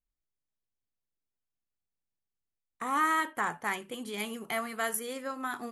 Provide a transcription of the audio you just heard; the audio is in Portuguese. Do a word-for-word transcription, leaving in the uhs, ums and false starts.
Ah, tá, tá, entendi. É, in- é um invasível, uma- um